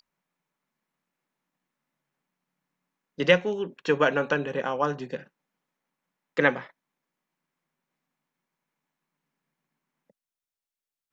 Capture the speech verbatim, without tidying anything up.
Jadi aku coba nonton dari awal juga. Kenapa?